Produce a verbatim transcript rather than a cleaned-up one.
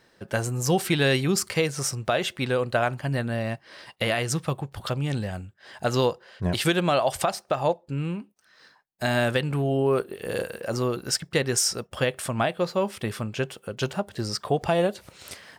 Da sind so viele Use Cases und Beispiele und daran kann ja eine A I super gut programmieren lernen. Also ja. ich würde mal auch fast behaupten, äh, wenn du, äh, also es gibt ja das Projekt von Microsoft, nee, von Git, äh, GitHub, dieses Copilot.